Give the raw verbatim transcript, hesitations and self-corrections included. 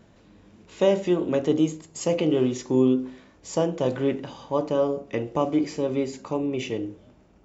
Fairfield Methodist Secondary School Santa Grand Hotel and Public Service Commission